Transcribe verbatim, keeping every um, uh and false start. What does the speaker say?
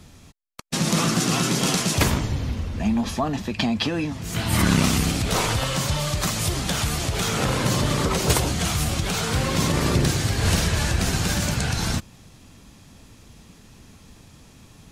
It ain't no fun if it can't kill you.